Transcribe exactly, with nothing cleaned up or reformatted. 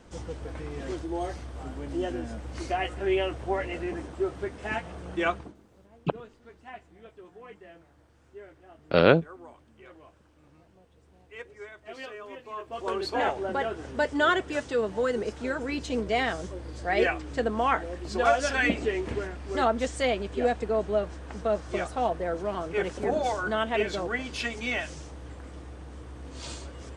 There's more. Yeah, there's the guys coming out of port and they do a quick tack. Yep. You know, it's quick tacks. You have to avoid them. They're uh-huh. They're wrong. They're wrong. Mm-hmm. If you have to sail above close haul. But, but not if you have to avoid them. If you're reaching down, right, yeah. to the mark. So no, let's say, reaching, we're, we're, no, I'm just saying, if you yeah. have to go above, above close yeah. haul, they're wrong. If but if you're not having to go... reaching in,